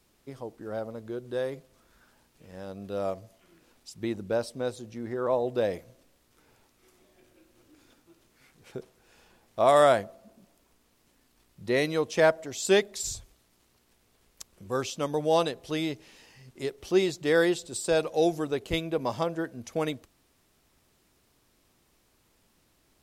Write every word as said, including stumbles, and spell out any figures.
Hope you're having a good day, and uh, this will be the best message you hear all day. All right. Daniel chapter six, verse number one. It, ple- it pleased Darius to set over the kingdom one hundred twenty